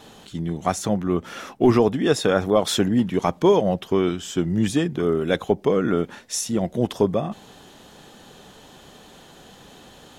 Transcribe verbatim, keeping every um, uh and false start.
qui nous rassemble aujourd'hui, à savoir celui du rapport entre ce musée de l'Acropole, si en contrebas,